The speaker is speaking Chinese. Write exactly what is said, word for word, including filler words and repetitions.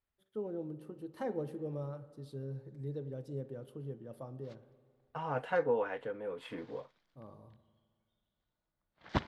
中国我们出去泰国去过吗？其实离得比较近，也比较出去也比较方便啊，泰国我还真没有去过。啊。